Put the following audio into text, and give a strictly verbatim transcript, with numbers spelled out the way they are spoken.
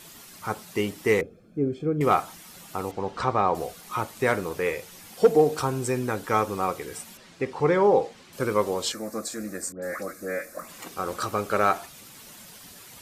貼っていて、で、後ろには、あの、このカバーも貼ってあるので、ほぼ完全なガードなわけです。で、これを、例えばこう仕事中にですね、こうやって、あの、カバンから